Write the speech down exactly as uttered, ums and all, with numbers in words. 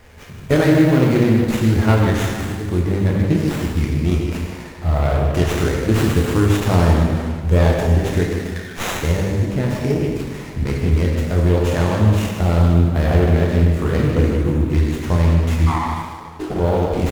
And I do want to get into how you're specifically doing that. I mean, this is a unique uh, district. This is the first time that a district spans the Cascade, making it a real challenge. Um, I, I would imagine for anybody who is trying to, for all these